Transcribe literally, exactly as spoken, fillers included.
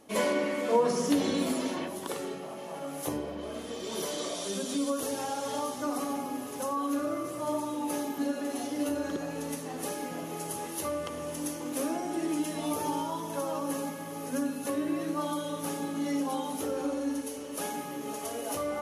aussi. Je te regarde encore dans le fond de mes yeux. Que tu vivras encore le plus grand des grands feux.